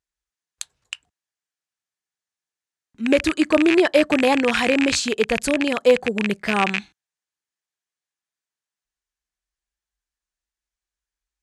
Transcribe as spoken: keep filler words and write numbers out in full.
Mĩtu ikũmi nĩyo ĩkũneanwo harĩ mĩciĩ ĩtatũ nĩyo ĩkũgunĩka.